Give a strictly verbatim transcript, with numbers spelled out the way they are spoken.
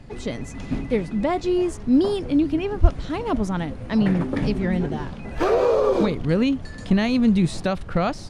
options. There's veggies, meat, and you can even put pineapples on it. I mean, if you're into that. Wait, really? Can I even do stuffed crust?